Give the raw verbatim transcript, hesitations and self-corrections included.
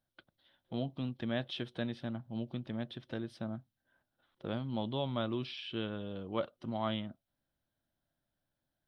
وممكن تماتش في تاني سنة، وممكن تماتش في تالت سنة. تمام، الموضوع مالوش آه، وقت معين.